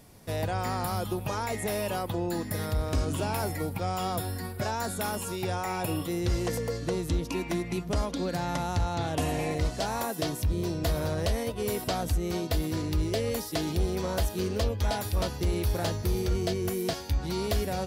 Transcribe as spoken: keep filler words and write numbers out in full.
Errado, mas era amor, transas no carro pra saciar o des Desisto de te procurar em cada esquina em que passei. Deixei rimas que nunca contei pra ti. Gira